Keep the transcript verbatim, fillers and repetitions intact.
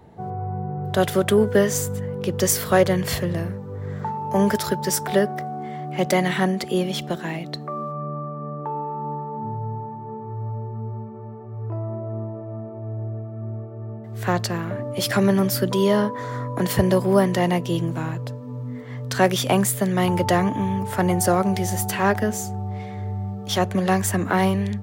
Dort, wo du bist, gibt es Freude in Fülle. Ungetrübtes Glück hält deine Hand ewig bereit. Vater, ich komme nun zu dir und finde Ruhe in deiner Gegenwart. Trage ich Ängste in meinen Gedanken von den Sorgen dieses Tages? Ich atme langsam ein